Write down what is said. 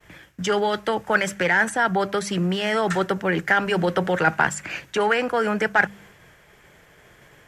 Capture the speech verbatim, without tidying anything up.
Yo voto con esperanza, voto sin miedo, voto por el cambio, voto por la paz. Yo vengo de un departamento